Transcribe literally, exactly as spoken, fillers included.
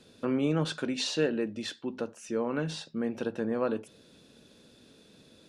Armino scrisse le "Disputationes" mentre teneva lezioni.